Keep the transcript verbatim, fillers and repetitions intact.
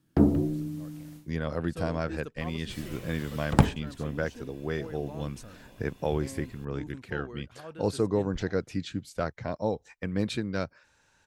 You know, every time I've had any issues with any of my machines, going back to the way old ones, they've always taken really good care of me. Also, go over and check out teach hoops dot com. Oh, and mention uh,